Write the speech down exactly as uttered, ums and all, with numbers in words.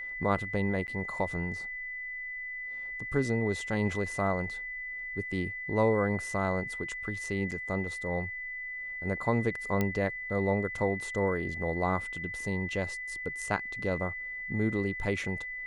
might have been making coffins. The prison was strangely silent, with the lowering silence which precedes a thunderstorm, and the convicts on deck no longer told stories nor laughed at obscene jests, but sat together, moodily patient,